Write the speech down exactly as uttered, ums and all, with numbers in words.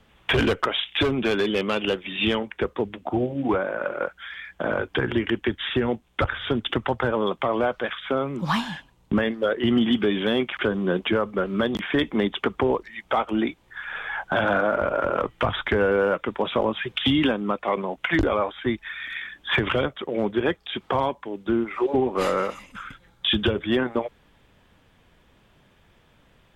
t'as le costume de l'élément de la vision que t'as pas beaucoup. Euh, euh, t'as les répétitions, personne, tu peux pas par- parler à personne. Ouais. Même euh, Émilie Bézin qui fait un job magnifique, mais tu peux pas lui parler. Euh, parce que elle peut pas savoir c'est qui, l'animateur non plus. Alors c'est c'est vrai, on dirait que tu pars pour deux jours, euh, tu deviens non.